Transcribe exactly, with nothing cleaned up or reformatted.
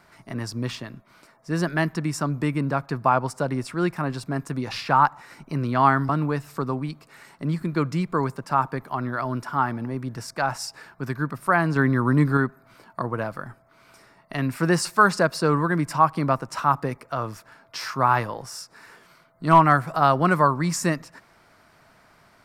and his mission. This isn't meant to be some big inductive Bible study. It's really kind of just meant to be a shot in the arm, done with for the week. And you can go deeper with the topic on your own time and maybe discuss with a group of friends or in your Renew group or whatever. And for this first episode, we're going to be talking about the topic of trials. You know, on our uh, one of our recent